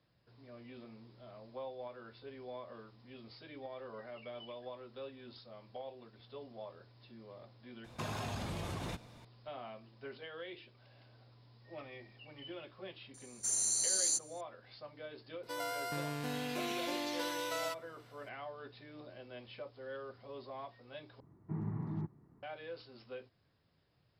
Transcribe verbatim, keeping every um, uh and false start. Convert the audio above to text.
you know, using uh, well water or city water, or using city water, or have bad well water, they'll use um, bottled or distilled water to uh, do their. Um, there's aeration. When you when you're doing a quench, you can aerate the water. Some guys do it, some guys don't. Some guys aerate the water for an hour or two and then shut their air hose off and then quench. That is, is that